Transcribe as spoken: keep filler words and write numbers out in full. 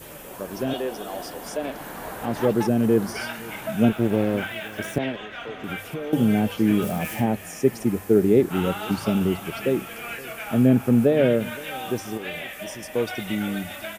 Representatives and also Senate. House Representatives went for the, the Senate to be killed and actually uh, passed sixty to thirty-eight. We have two senators per state. And then from there, this is what we have. This is supposed to be